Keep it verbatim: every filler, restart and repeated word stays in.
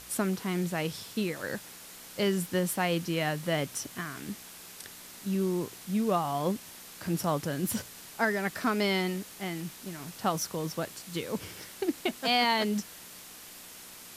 sometimes I hear is this idea that um, you you all consultants are going to come in and, you know, tell schools what to do. And